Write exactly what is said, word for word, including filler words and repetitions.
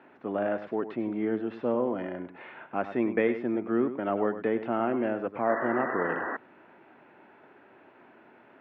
the last fourteen years or so, and I sing bass in the group, and I work daytime as a power plant operator.